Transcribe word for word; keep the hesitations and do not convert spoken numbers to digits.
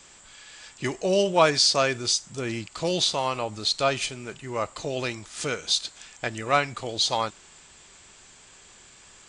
You always say this, the call sign of the station that you are calling first, and your own call sign.